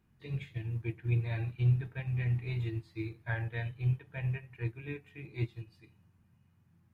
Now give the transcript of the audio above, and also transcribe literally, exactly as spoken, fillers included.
distinction between an independent agency and an independent regulatory agency.